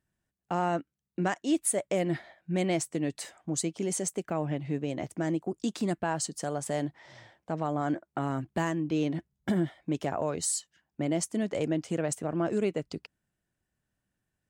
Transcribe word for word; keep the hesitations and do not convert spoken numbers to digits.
Uh, mä itse en menestynyt musiikillisesti kauhean hyvin, että mä en niin kuin ikinä päässyt sellaiseen tavallaan uh, bändiin, mikä olisi menestynyt. Ei me nyt hirveästi varmaan yritetty.